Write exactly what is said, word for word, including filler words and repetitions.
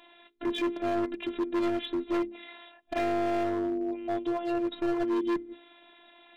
نشوفها ونشوف الدنيا ماشية ازاي، والموضوع يعني بصراحة بيجيب